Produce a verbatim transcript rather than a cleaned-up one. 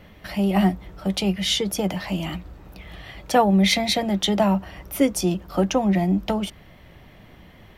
黑暗和这个世界的黑暗，叫我们深深地知道自己和众人都